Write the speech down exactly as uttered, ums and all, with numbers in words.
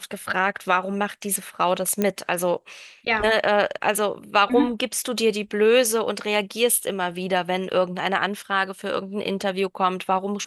gefragt, warum macht diese Frau das mit? Also, Ja. ne, äh, also Mhm. warum gibst du dir die Blöße und reagierst immer wieder, wenn irgendeine Anfrage für irgendein Interview kommt? Warum